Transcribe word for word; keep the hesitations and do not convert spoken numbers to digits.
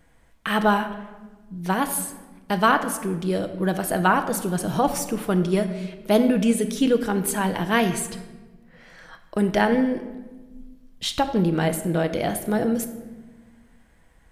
Aber was erwartest du dir oder was erwartest du, was erhoffst du von dir, wenn du diese Kilogrammzahl erreichst? Und dann stoppen die meisten Leute erstmal und müssen